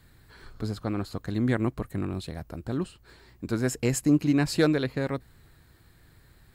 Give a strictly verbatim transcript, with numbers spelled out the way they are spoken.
pues es cuando nos toca el invierno porque no nos llega tanta luz. Entonces, esta inclinación del eje de rotación